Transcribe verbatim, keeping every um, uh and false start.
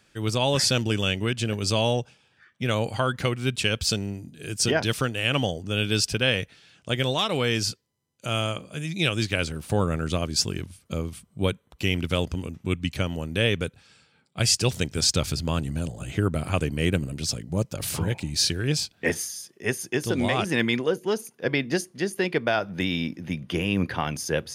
It was all assembly language, and it was all, you know, hard-coded chips, and it's a yeah. different animal than it is today. Like, in a lot of ways, uh, you know, these guys are forerunners, obviously, of, of what game development would become one day, but I still think this stuff is monumental. I hear about how they made them, and I'm just like, "What the frick? Are you serious?" It's it's it's, it's amazing. I mean, let's let's. I mean, just just think about the the game concepts